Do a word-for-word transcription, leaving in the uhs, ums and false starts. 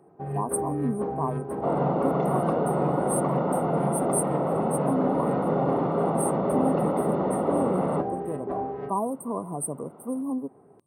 That's why we need diets, good diet plans, activities, and more to make you feel really happy good about. Viator has over three hundred